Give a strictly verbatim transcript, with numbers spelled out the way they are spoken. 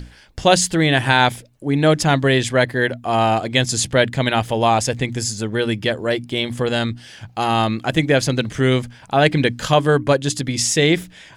plus three and a half. We know Tom Brady's record uh, against the spread coming off a loss. I think this is a really get-right game for them. Um, I think they have something to prove. I like him to cover, but just to be safe,